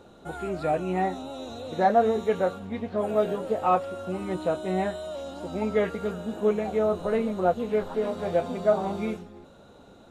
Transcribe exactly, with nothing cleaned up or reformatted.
Booking जारी हैं। Designer wear के ड्रेस भी दिखाऊंगा जो कि आप सुकून में चाहते हैं। सुकून के आर्टिकल्स भी खोलेंगे और बड़े ही मुनासिब रेट पे उनके रेप्लिका होंगी।